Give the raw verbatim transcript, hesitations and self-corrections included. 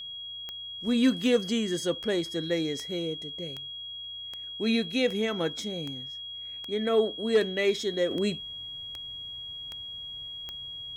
Will you give Jesus a place to lay his head today? Will you give him a chance? You know, we're a nation that we